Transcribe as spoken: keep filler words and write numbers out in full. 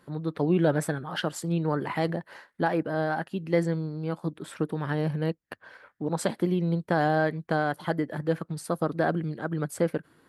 مدة طويلة مثلًا عشر سنين والّا حاجة، لأ يبقى أكيد لازم ياخد أسرته معاه هناك. ونصيحتي ليه إن أنت أنت تحدد أهدافك من السفر ده قبل من قبل ما تسافر